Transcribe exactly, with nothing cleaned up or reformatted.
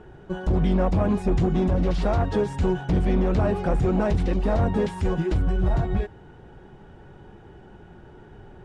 Put in a pants, you put in a your short dress too. Living your life cause your nights them can't test you.